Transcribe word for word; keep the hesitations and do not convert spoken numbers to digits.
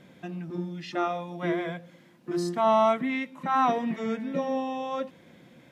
And who shall wear the starry crown, good Lord?